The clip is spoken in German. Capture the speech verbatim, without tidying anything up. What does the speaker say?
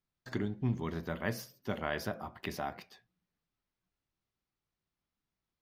Gründen wurde der Rest der Reise abgesagt.